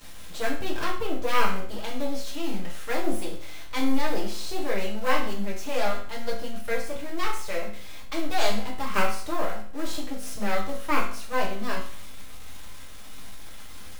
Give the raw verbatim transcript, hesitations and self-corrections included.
jumping up and down at the end of his chain in a frenzy, and Nellie shivering, wagging her tail, and looking first at her master, and then at the house door, where she could smell the fox right enough.